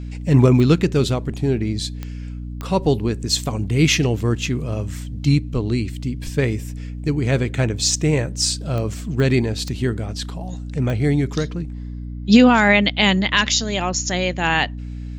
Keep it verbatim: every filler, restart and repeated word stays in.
And when we look at those opportunities, coupled with this foundational virtue of deep belief, deep faith, that we have a kind of stance of readiness to hear God's call. Am I hearing you correctly? You are, and, and actually I'll say that